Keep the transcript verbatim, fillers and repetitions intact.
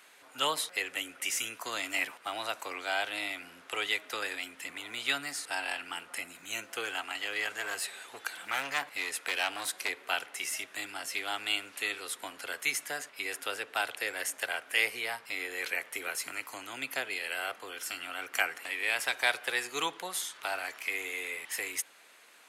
Dos, el veinticinco de enero vamos a colgar eh, un proyecto de veinte mil millones para el mantenimiento de la malla vial de la ciudad de Bucaramanga. Eh, esperamos que participen masivamente los contratistas y esto hace parte de la estrategia eh, de reactivación económica liderada por el señor alcalde. La idea es sacar tres grupos para que se